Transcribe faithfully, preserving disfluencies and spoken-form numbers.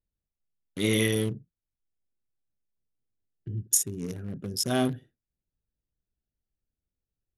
Eh, sí, déjame pensar.